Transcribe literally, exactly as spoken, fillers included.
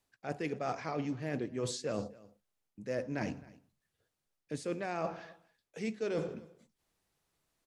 I think about how you handled yourself that night. And so now he could have